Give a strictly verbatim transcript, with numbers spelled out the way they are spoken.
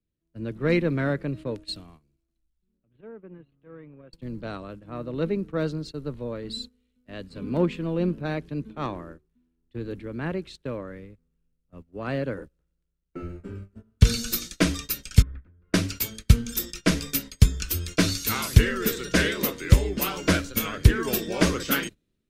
than the great American folk song. Observe in this stirring Western ballad how the living presence of the voice adds emotional impact and power to the dramatic story of Wyatt Earp. Now here is a tale of the old Wild West, and our hero wore a shiny